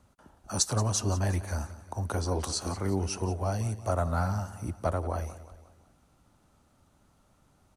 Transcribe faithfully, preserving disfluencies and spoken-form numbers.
Es troba a Sud-amèrica: conques dels rius Uruguai, Paranà i Paraguai.